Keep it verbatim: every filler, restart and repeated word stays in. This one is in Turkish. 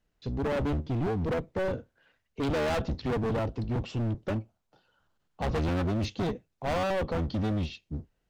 İşte Burak'a denk geliyor. Burak da el ayağı titriyor böyle artık yoksunluktan. Atacan'a demiş ki aa kanki demiş